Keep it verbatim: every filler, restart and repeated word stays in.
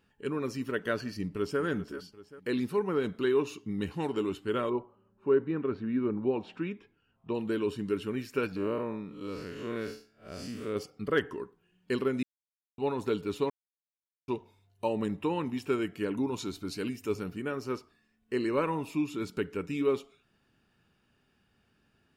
en una cifra casi sin precedentes. El informe de empleos, mejor de lo esperado, fue bien recibido en Wall Street, donde los inversionistas llevaron récord. El rendimiento de los bonos del Tesoro aumentó en vista de que algunos especialistas en finanzas elevaron sus expectativas